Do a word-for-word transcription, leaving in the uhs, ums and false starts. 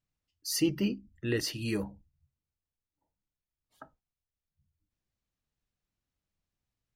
City le siguió.